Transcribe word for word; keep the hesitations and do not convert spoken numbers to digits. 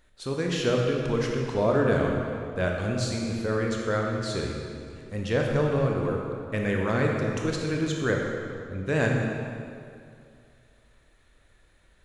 So they shoved and pushed and clawed her down, that unseen nefarious crowd in the city, and Jeff held on to her, and they writhed and twisted at his grip, and then...